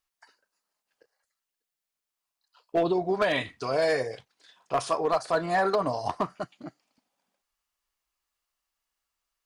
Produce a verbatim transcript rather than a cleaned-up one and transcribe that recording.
O documento, eh. Raffa- o Raffaniello no.